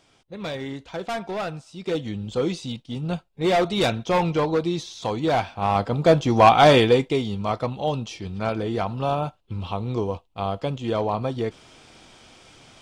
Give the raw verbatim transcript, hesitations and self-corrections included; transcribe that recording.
你咪睇翻嗰陣時嘅鉛水事件啦，你有啲人裝咗嗰啲水啊，啊咁跟住話，誒、哎、你既然話咁安全啦，你飲啦，唔肯噶喎，啊跟住又話乜嘢？